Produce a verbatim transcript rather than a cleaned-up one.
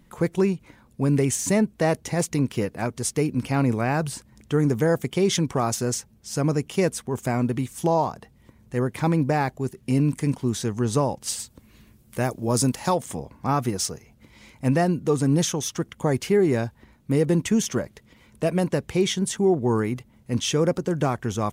Quickly, when they sent that testing kit out to state and county labs, during the verification process, some of the kits were found to be flawed. They were coming back with inconclusive results. That wasn't helpful, obviously. And then those initial strict criteria may have been too strict. That meant that patients who were worried and showed up at their doctor's office